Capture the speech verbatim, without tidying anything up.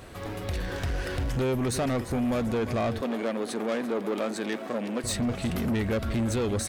د بلوچستان حکومت د اطلاعات او نگران وزیر وايي د بولان ضلع په مچ سیمه کې میګا پنځه